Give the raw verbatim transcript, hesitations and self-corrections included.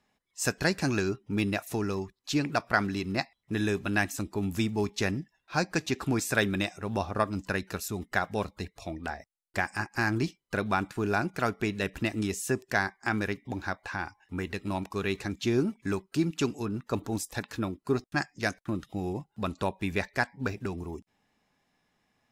สไตรคังเหลือมีเนฟโฟโลเจียงดับปรามลีนเนในเลือบรรดาสังคมวีโบเจนให้ก็จะขโมยไตรมาเนระบบรัฐมนตรีกระทรวงการบริเตพองได้การอ้างนี้ตระบานฟื้นล้างกลายไปได้แผนเงียสืบการอเมริกบังคับท่าไม่ดึกนอมเกาหลีขังจื้งลูกกิมจงอุนกำปงสถัดขนมกรุษณะอย่างหนุนหัวบรรทอปีเวกัดเบดงรุย